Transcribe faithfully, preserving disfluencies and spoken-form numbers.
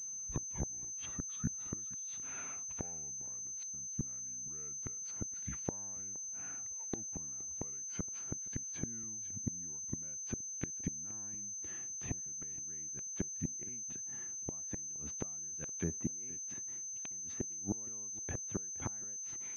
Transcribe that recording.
a total of sixty-six, followed by the Cincinnati Reds at sixty-five, Oakland Athletics at sixty-two, New York Mets at fifty-nine, Tampa Bay Rays at fifty-eight, Los Angeles Dodgers at fifty-eight, Kansas City Royals, Pittsburgh Pirates,